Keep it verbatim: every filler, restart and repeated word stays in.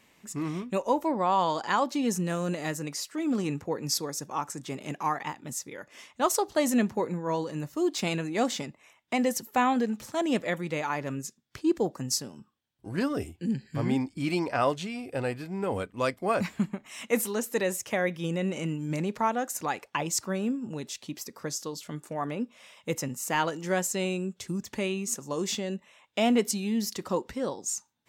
Mm-hmm. You know, overall, algae is known as an extremely important source of oxygen in our atmosphere. It also plays an important role in the food chain of the ocean, and is found in plenty of everyday items people consume. Really? Mm-hmm. I mean, eating algae, and I didn't know it. Like what? It's listed as carrageenan in many products like ice cream, which keeps the crystals from forming. It's in salad dressing, toothpaste, lotion, and it's used to coat pills.